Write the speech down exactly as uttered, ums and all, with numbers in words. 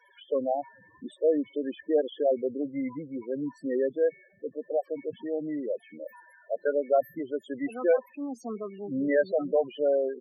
Pszczona i stoi któryś pierwszy albo drugi i widzi, że nic nie jedzie, to potrafią to się omijać. No. A te rogatki rzeczywiście no, nie są dobrze, nie są dobrze